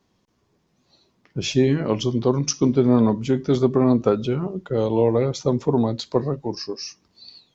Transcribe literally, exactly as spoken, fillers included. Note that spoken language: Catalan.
Així, els entorns contenen objectes d'aprenentatge que alhora estan formats per recursos.